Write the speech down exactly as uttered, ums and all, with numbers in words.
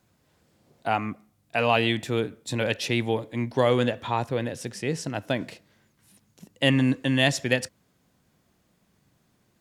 um, allow you to, to you know, achieve or and grow in that pathway and that success. And I think in, in an aspect that's